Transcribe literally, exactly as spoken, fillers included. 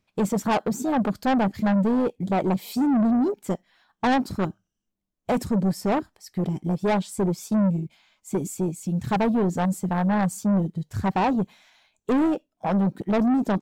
Et ce sera aussi important d'appréhender la, la fine limite entre être bosseur, parce que la, la Vierge, c'est le signe du... C'est, c'est, c'est une travailleuse, hein, c'est vraiment un signe de travail. Et donc la limite entre